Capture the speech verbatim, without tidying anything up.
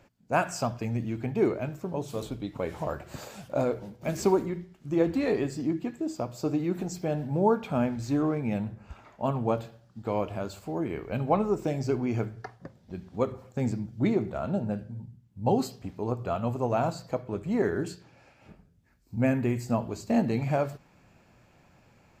That's something that you can do, and for most of us would be quite hard. Uh, and so what you, the idea is that you give this up so that you can spend more time zeroing in on what God has for you. And one of the things that we have, what things that we have done, and that most people have done over the last couple of years, mandates notwithstanding, have